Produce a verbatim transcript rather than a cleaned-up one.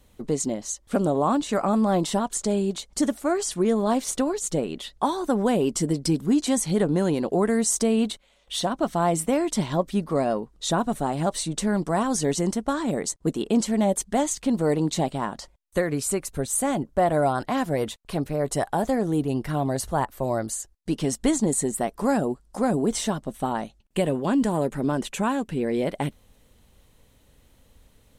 business. From the launch your online shop stage to the first real-life store stage, all the way to the did we just hit a million orders stage, Shopify is there to help you grow. Shopify helps you turn browsers into buyers with the internet's best converting checkout. thirty-six percent better on average compared to other leading commerce platforms. Because businesses that grow, grow with Shopify. Get a one dollar per month trial period at